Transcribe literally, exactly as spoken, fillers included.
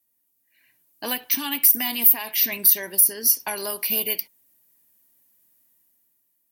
Electronics manufacturing services are located